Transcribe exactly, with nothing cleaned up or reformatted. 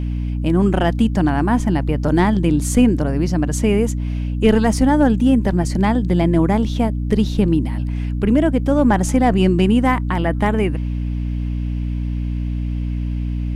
en un ratito nada más en la peatonal del centro de Villa Mercedes y relacionado al Día Internacional de la Neuralgia Trigeminal. Primero que todo, Marcela, bienvenida a la tarde.